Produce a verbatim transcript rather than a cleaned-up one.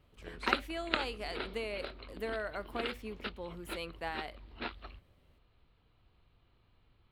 Cheers. I feel like the, there are quite a few people who think that